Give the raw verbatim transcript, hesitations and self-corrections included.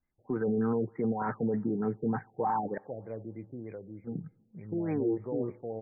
Scusami, un'ultima come dire, un'ultima squadra. Squadra di ritiro dici? In Sì, in sì. golfo